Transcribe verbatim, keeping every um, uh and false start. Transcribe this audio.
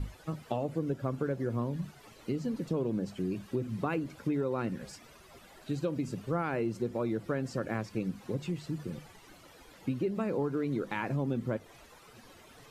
All from the comfort of your home? Isn't a total mystery with Byte clear aligners. Just don't be surprised if all your friends start asking, what's your secret? Begin by ordering your at-home impression.